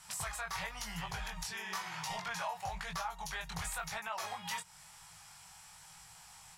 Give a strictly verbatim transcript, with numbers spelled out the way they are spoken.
Sag's ein Penny, rubbel den Tee, rubbel auf Onkel Dagobert, du bist ein Penner und gehst